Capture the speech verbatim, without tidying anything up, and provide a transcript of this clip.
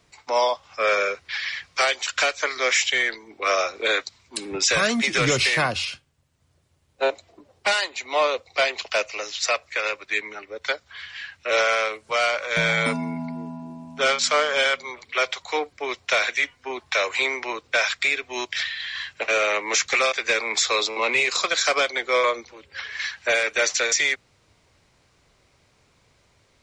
ما پنج قتل داشتیم و زخمی داشتیم. یا شش؟ پنج. ما پنج قتل ثبت کرده بودیم البته. و در سای لطکوب بود، تهدید بود، توهین بود، تحقیر بود، مشکلات درون سازمانی خود خبرنگاران بود، دسترسی